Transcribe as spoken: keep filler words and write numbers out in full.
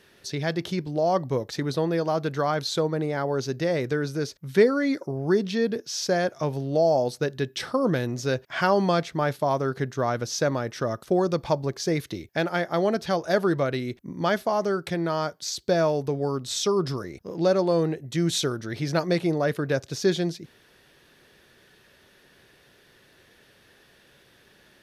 So he had to keep logbooks. He was only allowed to drive so many hours a day. There's this very rigid set of laws that determines how much my father could drive a semi-truck for the public safety. And I, I want to tell everybody, my father cannot spell the word surgery, let alone do surgery. He's not making life or death decisions.